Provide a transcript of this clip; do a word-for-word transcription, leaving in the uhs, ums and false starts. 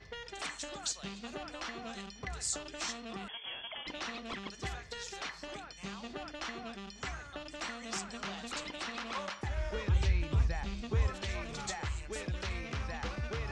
It looks like you don't know what the solution is. But the fact is that right now, we are very left. Where the ladies at? Where the ladies at? Where the ladies at?